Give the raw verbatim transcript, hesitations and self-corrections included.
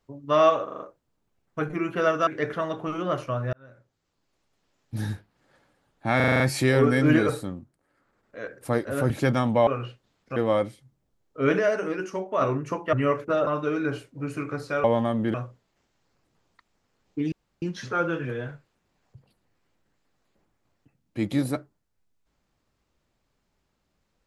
Daha fakir ülkelerden ekranla koyuyorlar şu an yani. Her şey O örneğini öyle diyorsun. e, Fa evet fakülteden bağ var. var. Öyle yer öyle çok var. Onu çok yap. New York'ta da öyle bir sürü kasiyer Bağlanan biri. var. İlginç işler dönüyor ya. Peki sen-